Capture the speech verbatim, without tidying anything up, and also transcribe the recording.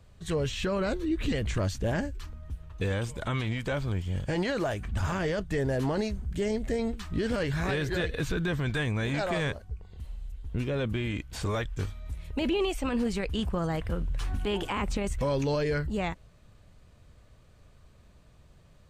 to a show, that you can't trust that. Yeah, I mean, you definitely can. And you're like high up there in that money game thing. You're like high. Yeah, it's, di- like, it's a different thing. Like you, you can't. Like, you gotta be selective. Maybe you need someone who's your equal, like a big actress or a lawyer. Yeah.